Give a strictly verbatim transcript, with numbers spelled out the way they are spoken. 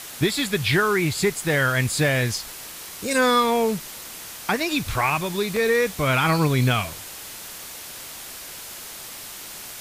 This is the jury sits there and says, you know, I think he probably did it, but I don't really know.